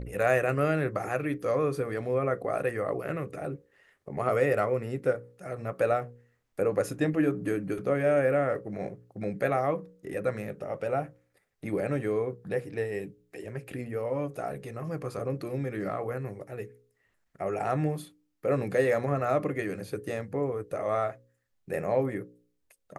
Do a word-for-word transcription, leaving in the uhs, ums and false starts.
Era, era nueva en el barrio y todo, se había mudado a la cuadra. Y yo, ah, bueno, tal. Vamos a ver, era bonita, tal, una pelada. Pero para ese tiempo yo, yo, yo todavía era como, como un pelado y ella también estaba pelada. Y bueno, yo le, le- ella me escribió, tal, que no, me pasaron tu número. Y yo, ah, bueno, vale. Hablamos, pero nunca llegamos a nada porque yo en ese tiempo estaba de novio.